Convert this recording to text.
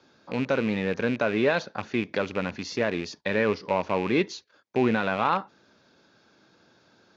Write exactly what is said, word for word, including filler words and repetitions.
un termini de trenta dies a fi que els beneficiaris, hereus o afavorits puguin al·legar